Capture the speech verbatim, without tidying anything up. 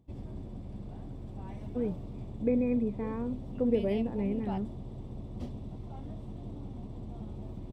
Ôi, bên em thì sao? Công việc của em dạo này thế nào?